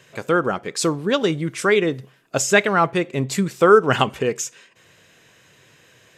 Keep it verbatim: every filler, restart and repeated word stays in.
a third round pick. So really, you traded a second round pick and two third round picks.